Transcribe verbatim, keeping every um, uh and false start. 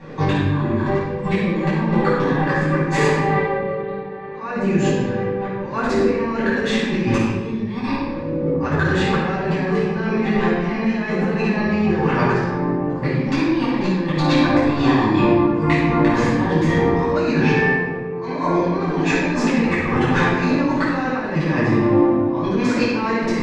Hadi Yusuf, o artık benim arkadaşım değil. Arkadaşım kararı geldiğinden beri benimle yayınlara gelmeyi de bıraktı. Benimle mi yayınlara çıkarttın yani? Ismarladın. Hayır, ama onunla konuşmamız gerekiyordu. Yine o kararı haline geldi. Andımıza ihale etti.